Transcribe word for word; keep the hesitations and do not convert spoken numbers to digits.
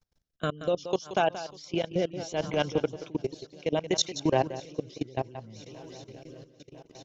Amb dos costats s'hi han realitzat grans obertures que l'han desfigurat considerablement.